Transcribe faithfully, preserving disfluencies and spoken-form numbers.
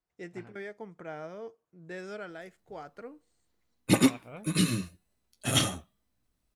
El tipo Ajá. había comprado Dead or Alive cuatro. Ajá.